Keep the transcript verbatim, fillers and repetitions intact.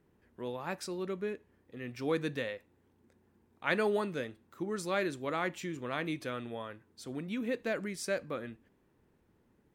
relax a little bit, and enjoy the day. I know one thing, Coors Light is what I choose when I need to unwind. So when you hit that reset button,